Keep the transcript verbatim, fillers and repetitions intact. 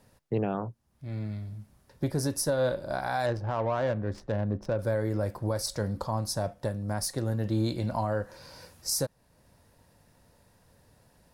you know? Mm. Because it's a, as how I understand, it's a very like Western concept, and masculinity in our